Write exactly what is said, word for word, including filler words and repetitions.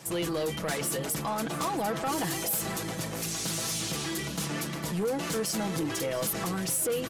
Low prices on all our products. Your personal details are safe